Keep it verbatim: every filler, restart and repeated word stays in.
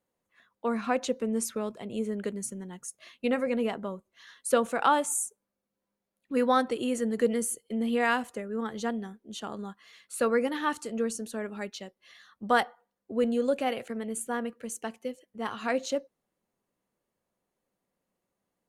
or hardship in this world and ease and goodness in the next. You're never going to get both. So for us, we want the ease and the goodness in the hereafter. We want Jannah, inshallah. So we're going to have to endure some sort of hardship. But when you look at it from an Islamic perspective, that hardship